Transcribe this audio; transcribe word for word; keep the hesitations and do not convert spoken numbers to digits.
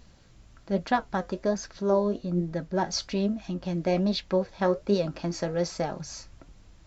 The drug particles flow in the bloodstream and can damage both healthy and cancerous cells.